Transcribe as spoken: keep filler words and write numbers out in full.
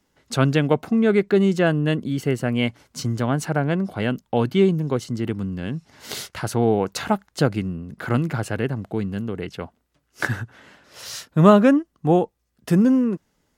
전쟁과 폭력이 끊이지 않는 이 세상에 진정한 사랑은 과연 어디에 있는 것인지를 묻는 다소 철학적인 그런 가사를 담고 있는 노래죠. 음악은 뭐 듣는